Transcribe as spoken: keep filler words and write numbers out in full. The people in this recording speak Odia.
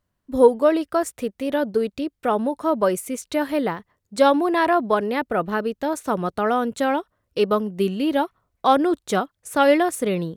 ଭୌଗୋଳିକ ସ୍ଥିତିର ଦୁଇଟି ପ୍ରମୁଖ ବୈଶିଷ୍ଟ୍ୟ ହେଲା ଯମୁନାର ବନ୍ୟା ପ୍ରଭାବିତ ସମତଳ ଅଞ୍ଚଳ ଏବଂ ଦିଲ୍ଲୀର ଅନୁଚ୍ଚ ଶୈଳଶ୍ରେଣୀ ।